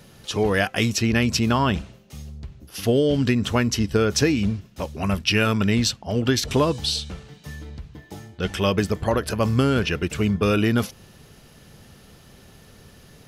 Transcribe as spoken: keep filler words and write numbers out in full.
Victoria eighteen eighty-nine. Formed in twenty thirteen, but one of Germany's oldest clubs. The club is the product of a merger between Berliner